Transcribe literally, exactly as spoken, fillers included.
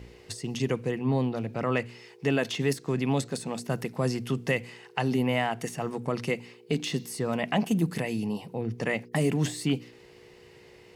In giro per il mondo le parole dell'arcivescovo di Mosca sono state quasi tutte allineate, salvo qualche eccezione. Anche gli ucraini, oltre ai russi,